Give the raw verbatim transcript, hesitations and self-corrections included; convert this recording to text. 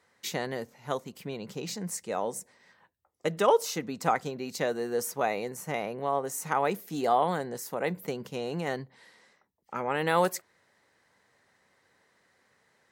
with healthy communication skills, adults should be talking to each other this way and saying, well, this is how I feel and this is what I'm thinking and I want to know what's